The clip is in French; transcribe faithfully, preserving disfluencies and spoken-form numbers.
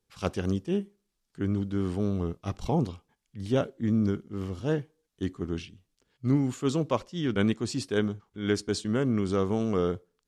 fraternité que nous devons apprendre, il y a une vraie écologie. Nous faisons partie d'un écosystème. L'espèce humaine, nous avons euh,